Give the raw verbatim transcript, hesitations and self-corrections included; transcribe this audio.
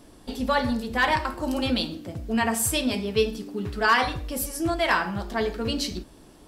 Ti voglio invitare a Comunemente, una rassegna di eventi culturali che si snoderanno tra le province di